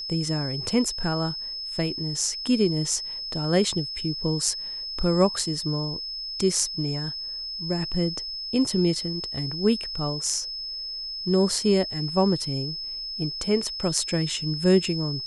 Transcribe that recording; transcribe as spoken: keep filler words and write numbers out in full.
These are intense pallor, faintness, giddiness, dilation of pupils, paroxysmal dyspnea, rapid, intermittent and weak pulse, nausea and vomiting, intense prostration verging on